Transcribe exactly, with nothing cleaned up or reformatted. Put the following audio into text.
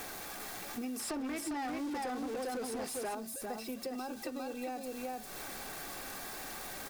Ni'n symud mewn gyda'n wythnos nesaf, felly dyma'r cyfeiriad.